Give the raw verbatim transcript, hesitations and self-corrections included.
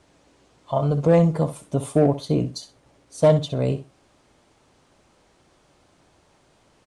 On the brink of the fourteenth century.